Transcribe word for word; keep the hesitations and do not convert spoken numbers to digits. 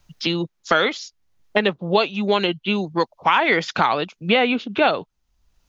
do first. And if what you want to do requires college, yeah, you should go.